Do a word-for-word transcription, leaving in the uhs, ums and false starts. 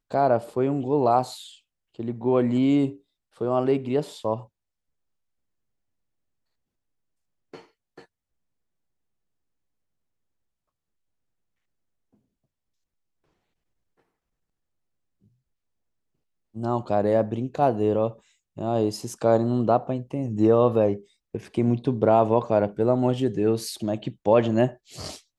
Cara, foi um golaço. Aquele gol ali foi uma alegria só. Não, cara, é a brincadeira, ó. Ah, esses caras não dá pra entender, ó, velho. Eu fiquei muito bravo, ó, cara. Pelo amor de Deus, como é que pode, né?